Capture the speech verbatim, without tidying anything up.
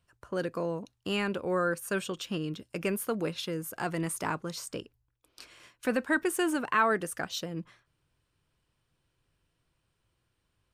political, and or social change against the wishes of an established state. For the purposes of our discussion,